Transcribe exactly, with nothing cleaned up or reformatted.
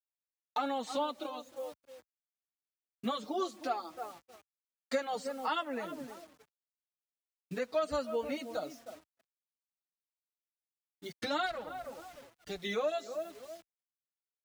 A nosotros nos gusta que nos hablen de cosas bonitas. Y claro que Dios